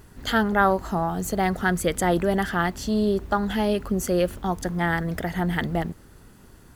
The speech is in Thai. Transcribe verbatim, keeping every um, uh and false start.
ทางเราขอแสดงความเสียใจด้วยนะคะที่ต้องให้คุณเซฟออกจากงานกระทันหันแบบ